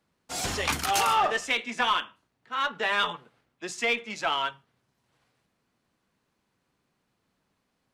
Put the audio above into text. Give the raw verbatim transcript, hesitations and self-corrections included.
Sa oh, the safety's on. Calm down. The safety's on.